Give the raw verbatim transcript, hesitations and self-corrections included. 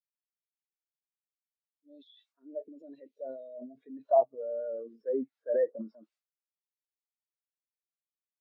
ماشي، عندك مثلا حتة ممكن نفتح ب- زي التلاتة مثلا.